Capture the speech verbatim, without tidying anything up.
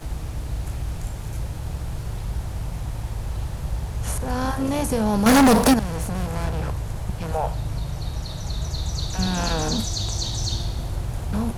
さんねん生はまだ持ってないですね、周りを。でもうんなん